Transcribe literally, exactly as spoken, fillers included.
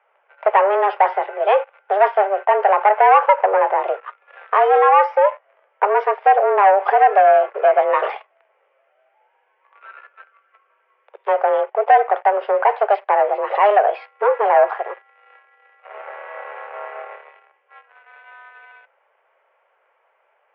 que también nos va a servir, ¿eh? Nos va a servir tanto la parte de abajo como la de arriba. Ahí en la base vamos a hacer un agujero de, de drenaje. Ahí con el cúter cortamos un cacho que es para el drenaje, ahí lo veis, ¿no? El agujero.